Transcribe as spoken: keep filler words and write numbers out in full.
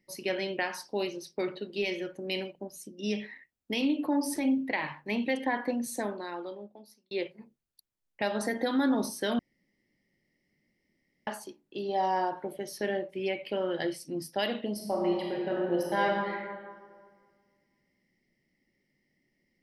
conseguia lembrar as coisas, português, eu também não conseguia nem me concentrar, nem prestar atenção na aula, eu não conseguia. Para você ter uma noção, e a professora via que eu, em história principalmente, porque eu não gostava,